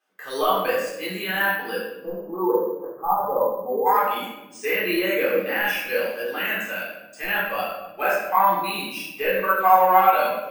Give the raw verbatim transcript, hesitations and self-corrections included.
Columbus, Indianapolis, Saint Louis, Chicago, Milwaukee, San Diego, Nashville, Atlanta, Tampa, West Palm Beach, Denver, Colorado,